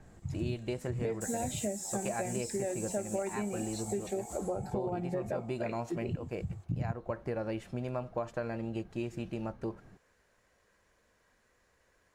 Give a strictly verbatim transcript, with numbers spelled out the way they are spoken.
si Daisel ಹೇಳ್ಬಿಡ್ತಾರೆ. Okay ಅಲ್ಲಿ excess ಸಿಗುತ್ತೆ ನಿಮಗೆ ಆ್ಯಪಲ್ಲಿ ಇದು so it is also big announcement. Okay ಯಾರು ಕೊಡ್ತಿರೋದು ಇಷ್ಟು ಮಿನಿಮಮ್ ಕಾಸ್ಟಲ್ಲ ನಿಮಗೆ ಕೆ ಸಿ ಟಿ ಮತ್ತು